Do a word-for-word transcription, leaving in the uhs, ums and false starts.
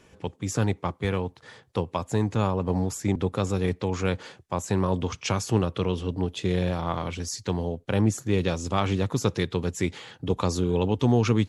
podpísaný papier od toho pacienta, alebo musí dokázať aj to, že pacient mal dosť času na to rozhodnutie a že si to mohol premyslieť a zvážiť, ako sa tieto veci dokazujú, lebo to môže byť